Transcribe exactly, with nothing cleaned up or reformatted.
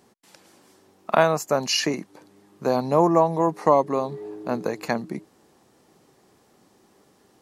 I understand sheep. They are no longer a problem and they can be